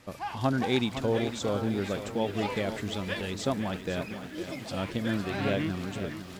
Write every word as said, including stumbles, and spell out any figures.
one hundred eighty total, so I think there's like twelve recaptures on the day, something like that. Uh, I can't remember the exact numbers, but